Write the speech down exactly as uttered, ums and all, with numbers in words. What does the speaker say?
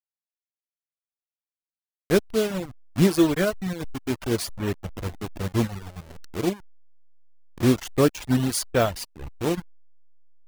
Это незаурядное путешествие, которое продумано на мастеру, и уж точно не сказки о том,